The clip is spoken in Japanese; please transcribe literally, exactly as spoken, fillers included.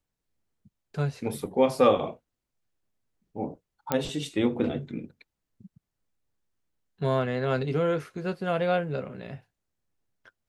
確かに。もうそこはさ、もう廃止してよくないと思うんだけまあね、まあいろいろ複雑なあれがあるんだろうね。